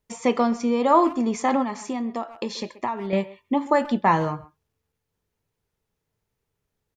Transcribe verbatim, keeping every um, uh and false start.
se consideró utilizar un asiento eyectable no fue equipado.